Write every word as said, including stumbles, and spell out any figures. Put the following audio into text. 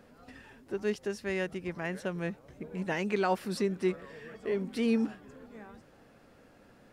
Dadurch, dass wir ja die gemeinsame hineingelaufen sind, die, im Team.